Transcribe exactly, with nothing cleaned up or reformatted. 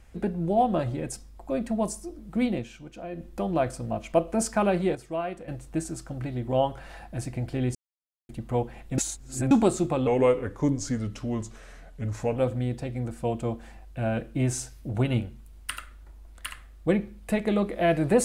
a bit warmer here. It's going towards greenish, which I don't like so much. But this color here is right, and this is completely wrong, as you can clearly see. Pro in super super low light. I couldn't see the tools in front of me. Taking the photo uh, is winning. When you take a look at this